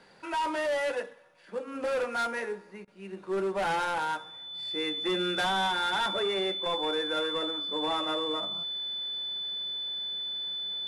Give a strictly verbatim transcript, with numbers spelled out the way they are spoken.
নামের সুন্দর নামের জিকির করবা, সে জিন্দা হয়ে কবরে যাবে। বলেন সুবহানাল্লাহ।